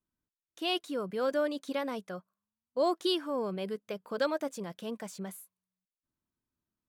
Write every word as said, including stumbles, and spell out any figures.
ケーキを平等に切らないと、大きい方をめぐって子供たちが喧嘩します。